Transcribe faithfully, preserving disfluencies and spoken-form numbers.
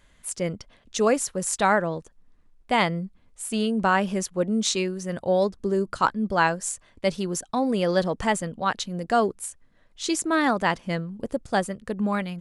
Joyce was startled. Then, seeing by his wooden shoes and old blue cotton blouse that he was only a little peasant watching the goats, she smiled at him with a pleasant good morning.